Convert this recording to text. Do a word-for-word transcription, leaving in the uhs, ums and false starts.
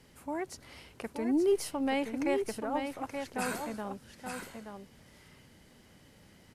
Voort. Ik heb Voort. er niets van meegekregen. Ik heb het ogen afgesloten en dan... En dan